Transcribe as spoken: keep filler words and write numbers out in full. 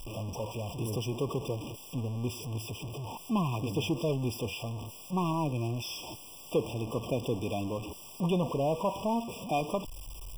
Nem kapják. Biztosító kötő? Igen, biztosító. Mágnes. Biztosítás biztosan. Mágnes. Több helikopter, több irányból. Ugyanakkor elkapták, elkapták.